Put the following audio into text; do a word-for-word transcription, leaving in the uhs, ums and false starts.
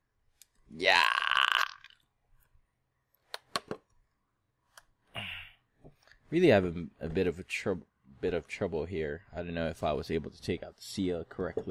Ja. Really having a bit of a trouble, bit of trouble here. I don't know if I was able to take out the seal correctly.